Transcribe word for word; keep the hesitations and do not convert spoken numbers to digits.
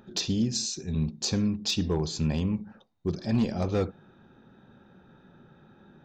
T's in Tim Tebow's name with any other